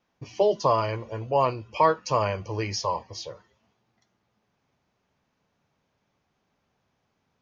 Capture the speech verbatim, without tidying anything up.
full-time and one part-time police officer.